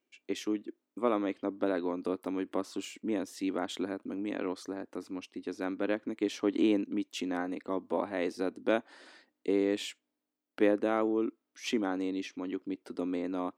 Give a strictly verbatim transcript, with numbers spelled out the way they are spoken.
és úgy valamelyik nap belegondoltam, hogy basszus, milyen szívás lehet, meg milyen rossz lehet az most így az embereknek, és hogy én mit csinálnék abba a helyzetbe, és például simán én is mondjuk, mit tudom én, a